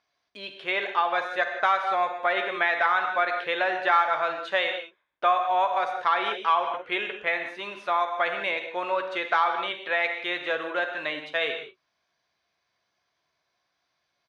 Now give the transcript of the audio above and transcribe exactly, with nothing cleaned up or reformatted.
ई खेल आवश्यकता सँ पैघ मैदान पर खेलल जा रहल छै तऽ अस्थायी आउटफील्ड फेंसिंग सँ पहिने कोनो चेतावनी ट्रैक के जरूरत नहि छै।